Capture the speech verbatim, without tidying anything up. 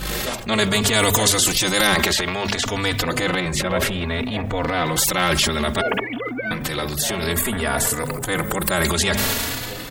Non è ben chiaro cosa succederà, anche se molti scommettono che Renzi alla fine imporrà lo stralcio della parte l'adozione del figliastro per portare così a